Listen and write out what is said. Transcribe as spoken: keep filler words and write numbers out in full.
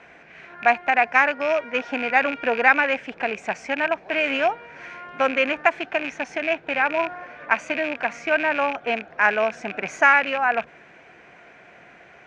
va a estar a cargo de generar un programa de fiscalización a los predios, donde en estas fiscalizaciones esperamos hacer educación a los, a los empresarios, a los